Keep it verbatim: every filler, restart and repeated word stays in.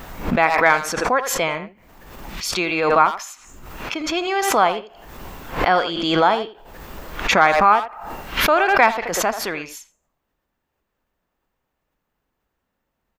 background support stand, studio box, continuous light, L E D light, tripod, photographic accessories.